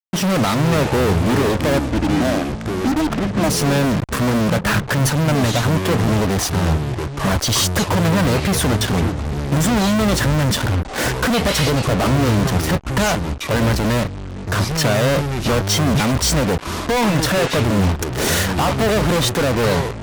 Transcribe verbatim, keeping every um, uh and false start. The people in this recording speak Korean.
중에 막내고 위로 오빠가 둘인데 이번 크리스마스는 부모님과 다 큰 삼남매가 함께 보내게 됐어요. 마치 시트콤의 한 에피소드처럼, 무슨 운명의 장난처럼. 큰오빠 작은오빠 막내 인자 셋 다 얼마 전에 각자의 여친 남친에게 뻥 차였거든요. 아빠가 그러시더라고요.